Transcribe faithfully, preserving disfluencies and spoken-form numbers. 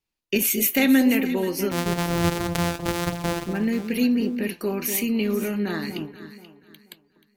Il sistema nervoso ma i primi percorsi neuronali.